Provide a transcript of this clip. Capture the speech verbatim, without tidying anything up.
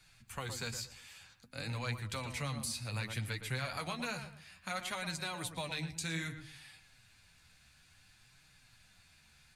process in the wake of Donald Trump's election victory. I, I wonder how China's now responding to